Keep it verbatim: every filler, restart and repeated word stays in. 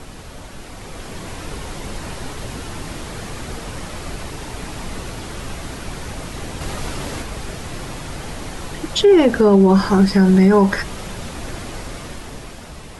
这个我好像没有看。